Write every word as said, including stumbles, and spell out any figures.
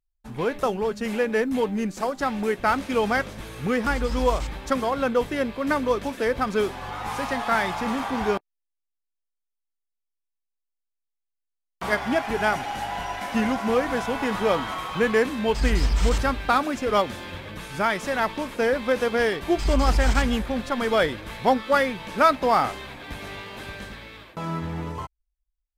Với tổng lộ trình lên đến một nghìn sáu trăm mười tám ki lô mét, mười hai đội đua, trong đó lần đầu tiên có năm đội quốc tế tham dự, sẽ tranh tài trên những cung đường đẹp nhất Việt Nam. Kỷ lục mới về số tiền thưởng lên đến một tỷ một trăm tám mươi triệu đồng. Giải xe đạp quốc tế vê tê vê Cúp Tôn Hoa Sen hai nghìn không trăm mười bảy, vòng quay lan tỏa.